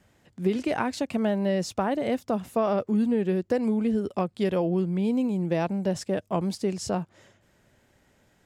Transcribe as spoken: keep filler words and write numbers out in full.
Hvilke aktier kan man spejde efter for at udnytte den mulighed, og giver det overhovedet mening i en verden, der skal omstille sig?